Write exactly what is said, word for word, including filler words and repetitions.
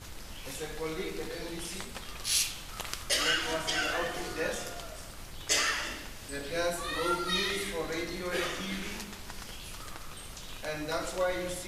is a colleague at N B C. That was in the outfit desk. That has road news for radio and T V. And that's why you see